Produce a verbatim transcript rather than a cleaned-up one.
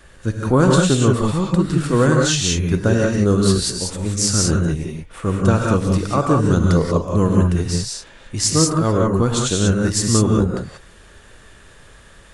The question of how to differentiate the diagnosis of insanity from that of the other mental abnormities is not our question at this moment.